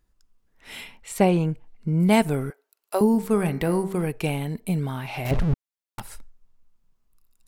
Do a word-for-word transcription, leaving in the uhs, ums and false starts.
Saying never over and over again in my head,